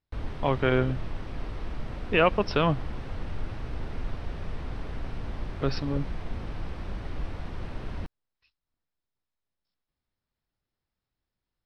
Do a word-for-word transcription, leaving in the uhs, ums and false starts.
Ok. E yeah, pode ser, mano. Parece bem.